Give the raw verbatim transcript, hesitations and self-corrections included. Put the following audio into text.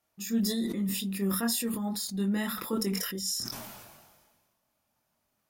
Judy une figure rassurante de mère protectrice.